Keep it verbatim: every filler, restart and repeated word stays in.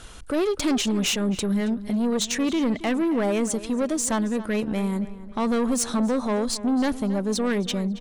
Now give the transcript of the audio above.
Great attention was shown to him, and he was treated in every way as if he were the son of a great man, although his humble host knew nothing of his origin.